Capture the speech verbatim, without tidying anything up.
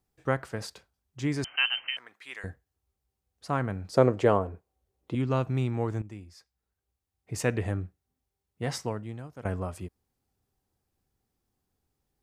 breakfast. Jesus, Simon Peter. Simon, son of John, do you love me more than these? He said to him, Yes, Lord, you know that I love you.